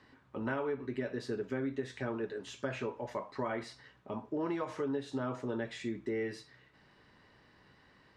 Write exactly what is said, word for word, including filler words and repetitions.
are now able to get this at a very discounted and special offer price. I'm only offering this now for the next few days.